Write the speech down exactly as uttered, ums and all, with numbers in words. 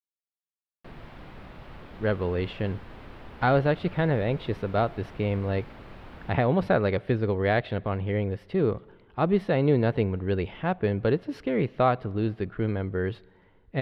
Revelation. I was actually kind of anxious about this game. Like, I almost had like a physical reaction upon hearing this too. Obviously I knew nothing would really happen, but it's a scary thought to lose the crew members.